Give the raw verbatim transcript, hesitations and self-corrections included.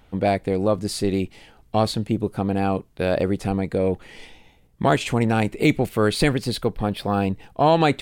I'm back there. Love the city. Awesome people coming out uh, every time I go. March twenty-ninth, April first, San Francisco Punchline. All my